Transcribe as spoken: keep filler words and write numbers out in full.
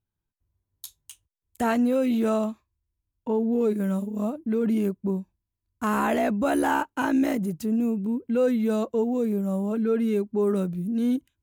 Ta ni ó yọ owó ìrànwọ́ lórí epo? Ààrẹ Bọ́lá Ahmed Tinubu ló yọ owó ìrànwọ́ lórí epo rọ̀bì ní